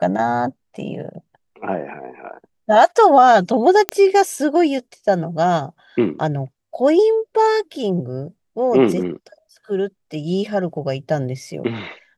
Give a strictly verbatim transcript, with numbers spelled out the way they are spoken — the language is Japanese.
かなっていう。はいはいはい。あとは、友達がすごい言ってたのが、うん、あの、コインパーキングを絶対作るって言い張る子がいたんですよ。うんうん、